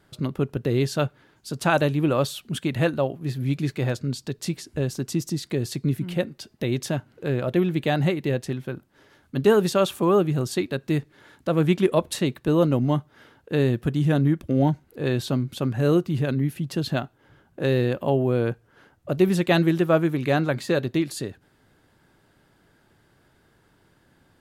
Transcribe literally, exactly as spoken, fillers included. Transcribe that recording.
sådan noget på et par dage, så, så tager det alligevel også måske et halvt år, hvis vi virkelig skal have sådan statistisk, statistisk signifikant mm. data, og det vil vi gerne have i det her tilfælde. Men det havde vi så også fået, og vi havde set, at det, der var virkelig optake bedre numre øh, på de her nye brugere, øh, som, som havde de her nye features her. Øh, og, øh, og det vi så gerne ville, det var, at vi ville gerne lancere det dels til